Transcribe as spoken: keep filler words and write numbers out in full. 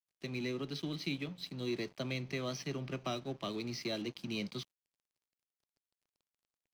de mil euros de su bolsillo, sino directamente va a ser un prepago o pago inicial de quinientos